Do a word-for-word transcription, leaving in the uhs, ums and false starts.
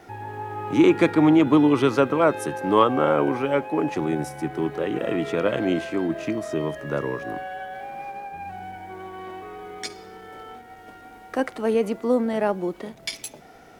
Ей, как и мне, было уже за двадцать, но она уже окончила институт, а я вечерами еще учился в автодорожном. Как твоя дипломная работа?